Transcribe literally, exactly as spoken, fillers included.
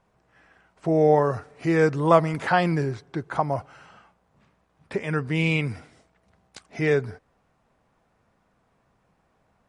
for His loving kindness to come uh, to intervene, His